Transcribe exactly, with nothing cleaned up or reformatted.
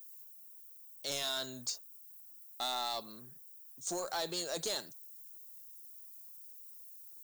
And, um, for, I mean, again,